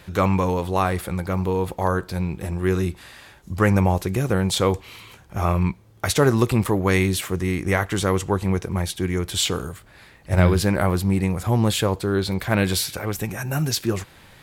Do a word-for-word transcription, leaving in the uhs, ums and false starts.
gumbo of life and the gumbo of art and, and really bring them all together. And so um, I started looking for ways for the, the actors I was working with at my studio to serve. And mm-hmm. I was in, I was meeting with homeless shelters and kind of just, I was thinking, none of this feels